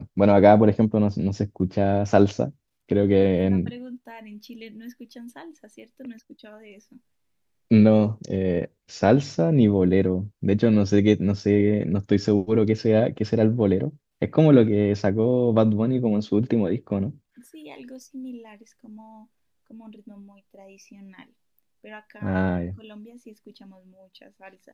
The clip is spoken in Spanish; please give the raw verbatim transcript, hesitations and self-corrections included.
Bueno, acá, por ejemplo, no, no se escucha salsa. Creo Eso te que iba a en- preguntar, en Chile no escuchan salsa, ¿cierto? No he escuchado de eso. no, eh, salsa ni bolero. De hecho, no sé qué, no sé, no estoy seguro qué sea, qué será el bolero. Es como lo que sacó Bad Bunny como en su último disco, ¿no? Sí, algo similar, es como, como un ritmo muy tradicional. Pero acá Ah, en ya. Colombia sí escuchamos mucha salsa.